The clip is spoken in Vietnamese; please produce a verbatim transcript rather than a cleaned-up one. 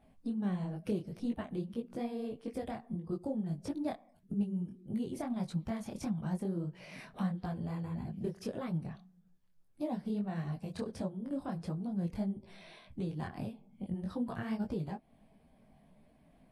Nhưng mà kể cả khi bạn đến cái giai, cái giai đoạn cuối cùng là chấp nhận, mình nghĩ rằng là chúng ta sẽ chẳng bao giờ hoàn toàn là, là, là được chữa lành cả. Nhất là khi mà cái chỗ trống, cái khoảng trống mà người thân để lại không có ai có thể đáp